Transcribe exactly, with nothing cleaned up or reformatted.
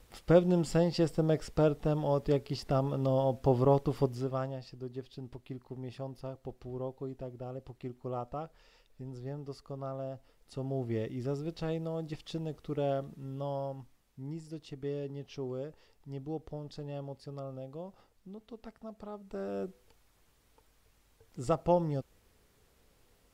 w pewnym sensie jestem ekspertem od jakichś tam no, powrotów, odzywania się do dziewczyn po kilku miesiącach, po pół roku i tak dalej, po kilku latach, więc wiem doskonale, co mówię. I zazwyczaj no, dziewczyny, które no, nic do ciebie nie czuły, nie było połączenia emocjonalnego, no to tak naprawdę zapomnij o